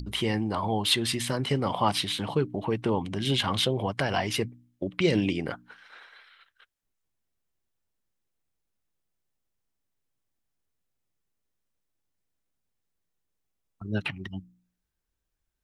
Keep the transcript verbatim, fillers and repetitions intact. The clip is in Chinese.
天，然后休息三天的话，其实会不会对我们的日常生活带来一些不便利呢？那肯定。